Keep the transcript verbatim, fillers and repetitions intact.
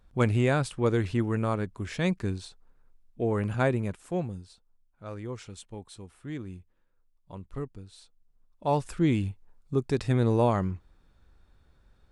When he asked whether he were not at Grushenka's or in hiding at Foma's, Alyosha spoke so freely, on purpose. All three looked at him in alarm.